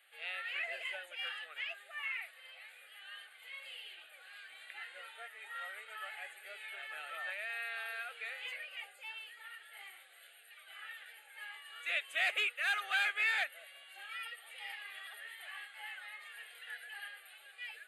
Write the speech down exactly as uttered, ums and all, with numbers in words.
And Bridget's done with her twenty. He's learning them as he goes through. He's like, yeah, okay. Tate, Tate, that'll wear, man.